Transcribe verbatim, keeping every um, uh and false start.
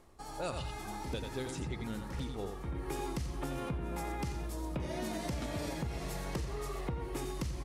Ugh, the dirty, ignorant people.